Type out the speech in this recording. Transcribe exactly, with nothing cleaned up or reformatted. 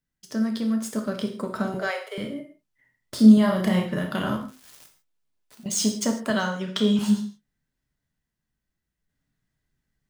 人の気持ちとか結構考えて、気に病むタイプだから、知っちゃったら余計に